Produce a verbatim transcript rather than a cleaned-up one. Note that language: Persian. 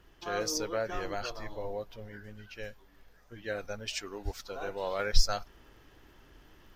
چه حس بدیه وقتی باباتو میبینی که روی گردنش چروک افتاده، باورش سخت